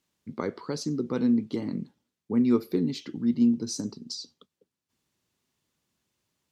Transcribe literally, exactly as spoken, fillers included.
by pressing the button again when you have finished reading the sentence.